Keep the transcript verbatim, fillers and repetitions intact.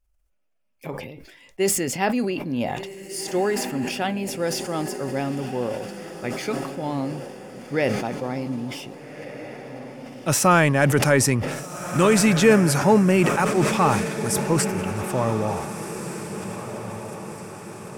Okay. This is Have You Eaten Yet? Stories from Chinese Restaurants Around the World by Chuk Huang, read by Brian Nishu. A sign advertising Noisy Jim's homemade apple pie was posted on the far wall.